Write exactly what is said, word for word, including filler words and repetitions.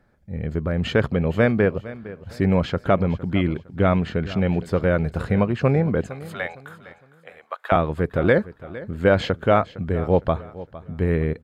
ובהמשך בנובמבר עשינו השקה במקביל גם של שני מוצרי הנתחים הראשונים, בעצם פלנק, בקר וטלה, והשקה באירופה